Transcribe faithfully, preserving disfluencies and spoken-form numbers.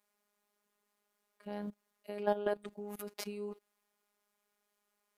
כן, אלא לתגובתיות.